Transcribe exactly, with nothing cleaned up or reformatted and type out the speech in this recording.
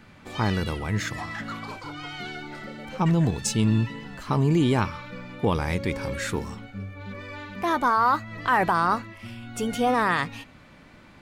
快乐地玩耍。他们的母亲康尼利亚过来对他们说：大宝、二宝，今天啊，